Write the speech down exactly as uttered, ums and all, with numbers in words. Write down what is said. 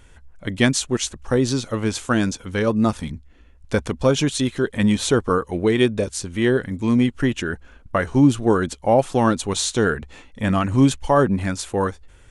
against which the praises of his friends availed nothing, that the pleasure-seeker and usurper awaited that severe and gloomy preacher by whose words all Florence was stirred, and on whose pardon henceforth